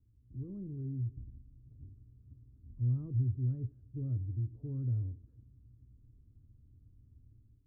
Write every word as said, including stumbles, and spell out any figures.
willingly allowed his life's blood to be poured out